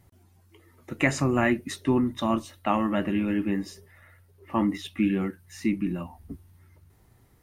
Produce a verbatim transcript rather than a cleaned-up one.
The castle-like stone church tower by the river remains from this period, see below.